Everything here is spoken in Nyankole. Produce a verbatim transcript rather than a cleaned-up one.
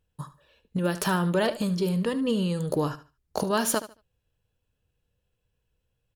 nibatambura engyendo ningwa kubaasa